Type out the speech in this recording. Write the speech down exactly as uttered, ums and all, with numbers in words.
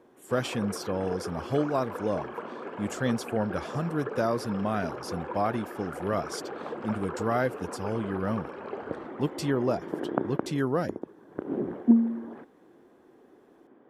fresh installs, and a whole lot of love, you transformed one hundred thousand miles and a body full of rust into a drive that's all your own. Look to your left. Look to your right.